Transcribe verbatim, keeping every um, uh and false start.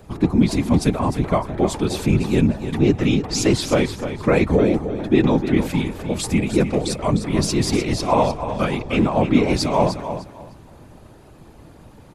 Die Kommissie van Suid-Afrika, posbus vier een twee drie ses vyf, Craig Hall twee nul twee vier of stuur die e-pos aan B C C S A by N A B S A.